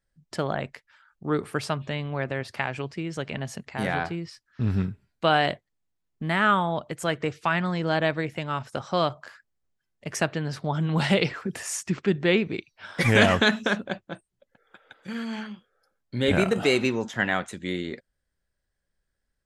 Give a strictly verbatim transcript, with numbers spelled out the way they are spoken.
to like root for something where there's casualties, like innocent casualties. Yeah. Mm-hmm. But now it's like they finally let everything off the hook, except in this one way with the stupid baby. Yeah. Maybe yeah. the baby will turn out to be